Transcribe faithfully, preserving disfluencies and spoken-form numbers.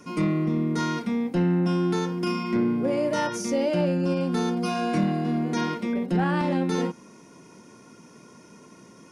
Without saying a word, you can light up the